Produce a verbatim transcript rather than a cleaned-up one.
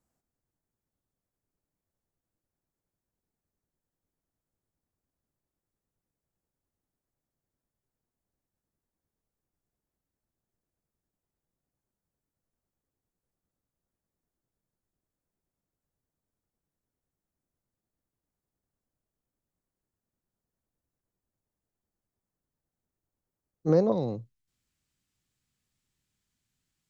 Mais non.